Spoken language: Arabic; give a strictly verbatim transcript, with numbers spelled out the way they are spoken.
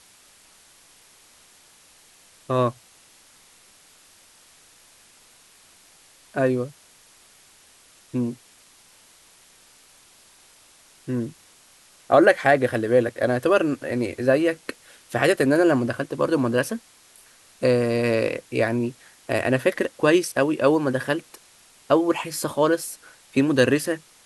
اه. ايوه. امم. امم. اقول لك حاجه، خلي بالك انا اعتبر يعني زيك في حته ان انا لما دخلت برضو المدرسه، آه يعني آه انا فاكر كويس قوي اول ما دخلت اول حصه خالص في مدرسه